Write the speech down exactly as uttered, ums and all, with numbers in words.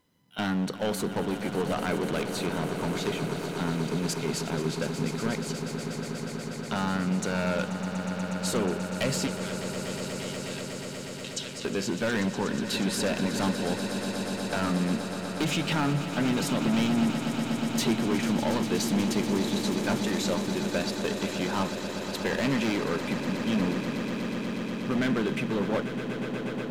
and also probably people that I would like to have a conversation with, and in this case I was definitely correct. And uh, so S E O, so this is very important to set an example. Um, if you can, I mean, it's not the main takeaway from all of this. The main takeaway is just to look after yourself and do the best. But if you have spare energy, or people, you know, remember that people are watching.